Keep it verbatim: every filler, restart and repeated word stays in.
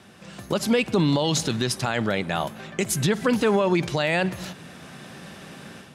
Let's make the most of this time right now. It's different than what we planned,